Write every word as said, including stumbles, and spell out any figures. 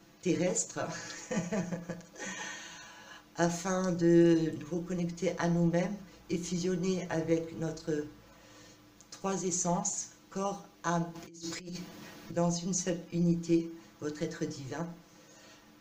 terrestre afin de nous reconnecter à nous-mêmes et fusionner avec notre trois essences, corps, âme, esprit, dans une seule unité, votre être divin,